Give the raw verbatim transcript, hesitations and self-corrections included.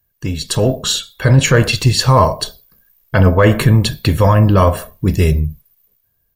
These talks penetrated his heart and awakened divine love within.